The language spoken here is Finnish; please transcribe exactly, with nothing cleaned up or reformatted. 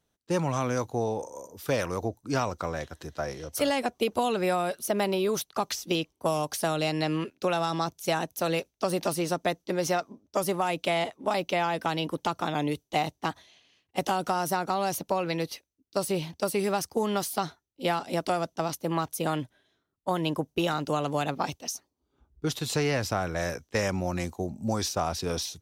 Teemullahan oli joku feilu, joku jalka leikattiin tai jotain. Sillä leikattiin polvio, se meni just kaksi viikkoa, kun se oli ennen tulevaa matsia. Että se oli tosi tosi iso pettymys ja tosi vaikea, vaikea aika niin kuin takana nyt, että, että alkaa, se alkaa olla se polvi nyt tosi, tosi hyvässä kunnossa ja, ja toivottavasti matsi on, on niin kuin pian tuolla vuoden vaihteessa. Pystytkö sä jeesailemaan Teemua niin kuin muissa asioissa